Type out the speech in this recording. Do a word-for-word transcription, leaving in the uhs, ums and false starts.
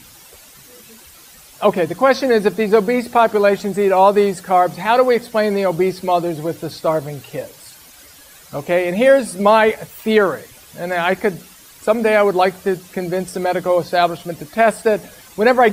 Okay, the question is, if these obese populations eat all these carbs, how do we explain the obese mothers with the starving kids? Okay, and here's my theory. And I could, someday I would like to convince the medical establishment to test it. Whenever I